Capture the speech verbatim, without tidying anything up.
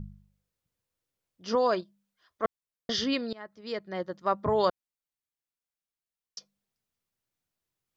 Джой, покажи мне ответ на этот вопрос.